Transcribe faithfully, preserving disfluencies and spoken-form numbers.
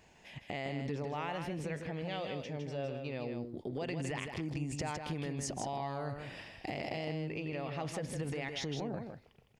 And there's a lot of things that are coming out in terms of, you know, what exactly these documents are and, you know, how sensitive they actually were.